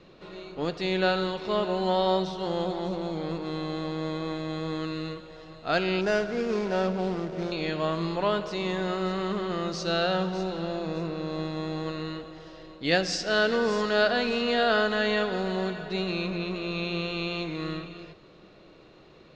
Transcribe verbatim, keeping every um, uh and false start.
قتل الخراصون الذين هم في غمرة ساهون يسألون أيان يوم الدين